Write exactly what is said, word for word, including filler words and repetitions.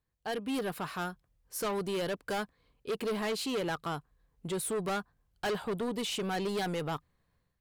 عربی رفحاء سعودی عرب کا ایک رہائشی علاقہ جو صوبہ الحدود الشمالیہ میں واقع